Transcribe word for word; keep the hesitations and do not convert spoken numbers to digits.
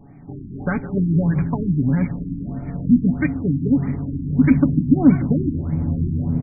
That was what I told you, man. You can fix things, don't you? You can put the point, don't you?